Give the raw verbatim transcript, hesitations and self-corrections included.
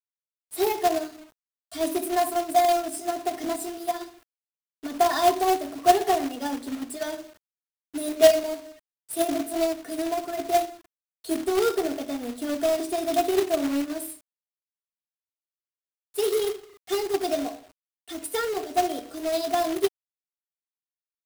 さやかの大切な存在を失った悲しみや、また会いたいと心から願う気持ちは、年齢も性別も国も超えて、きっと多くの方に共感していただけると思います。ぜひ韓国でもたくさんの方にこの映画を見て